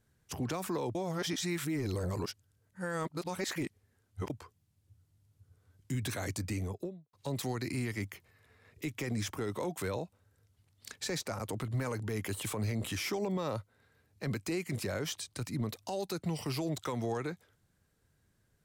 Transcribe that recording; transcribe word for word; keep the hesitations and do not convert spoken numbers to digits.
Goed aflopen, is hier weer langeloos. Dat mag eens. Hup. U draait de dingen om, antwoordde Erik. Ik ken die spreuk ook wel. Zij staat op het melkbekertje van Henkje Schollema en betekent juist dat iemand altijd nog gezond kan worden